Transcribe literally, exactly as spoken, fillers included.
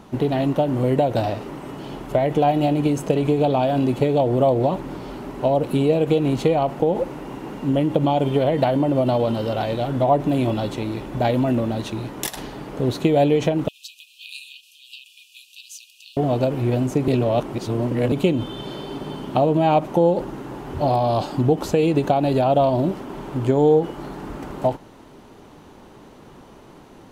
उनतीस का नोएडा का है। फैट लाइन यानी कि इस तरीके का लायन दिखेगा उभरा हुआ, और ईयर के नीचे आपको मिंट मार्क जो है डायमंड बना हुआ नज़र आएगा। डॉट नहीं होना चाहिए, डायमंड होना चाहिए। तो उसकी वैल्यूएशन अगर यूएनसी के लो, लेकिन अब मैं आपको आ, बुक से ही दिखाने जा रहा हूँ जो